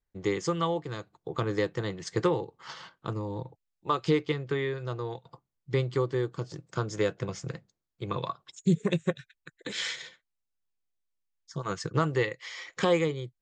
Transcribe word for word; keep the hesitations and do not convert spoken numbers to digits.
で、そんな大きなお金でやってないんですけど、あの、まあ、経験という名の勉強という感じ、感じでやってますね。今は。そうなんですよ。なんで、海外に